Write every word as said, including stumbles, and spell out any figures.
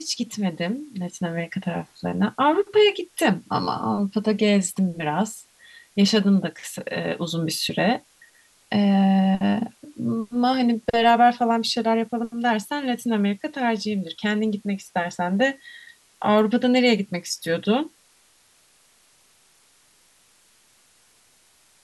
hiç gitmedim Latin Amerika taraflarına. Avrupa'ya gittim ama Avrupa'da gezdim biraz. Yaşadım da kısa, e, uzun bir süre. E, Ama hani beraber falan bir şeyler yapalım dersen Latin Amerika tercihimdir. Kendin gitmek istersen de Avrupa'da nereye gitmek istiyordun?